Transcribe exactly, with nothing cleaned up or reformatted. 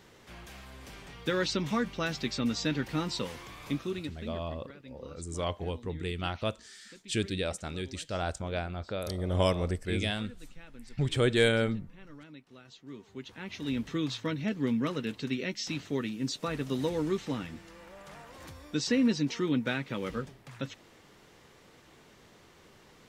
There are some hard plastics on the center console, including a meg a, ez az alkohol problémákat, sőt ugye aztán nőt is talált magának. A, igen, a harmadik rész. Igen. Úgyhogy uh, which actually improves front headroom relative to the X C forty in spite of the lower roofline. The same isn't true in back, however.